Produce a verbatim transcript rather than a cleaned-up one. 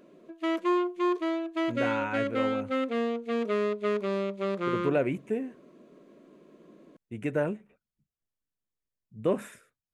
Nah, es broma. ¿Pero tú la viste? ¿Y qué tal? Dos.